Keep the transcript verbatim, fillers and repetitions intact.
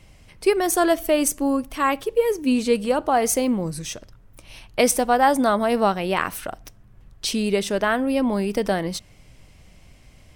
توی مثال فیسبوک ترکیبی از ویژگی‌ها باعث این موضوع شد. استفاده از نام‌های واقعی افراد، چیره شدن روی محیط دانش،